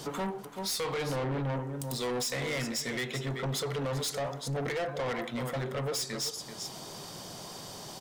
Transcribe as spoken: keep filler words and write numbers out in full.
sobrenome no usou o C R M. Você vê que aqui o campo sobrenome está como obrigatório, que nem eu falei para vocês.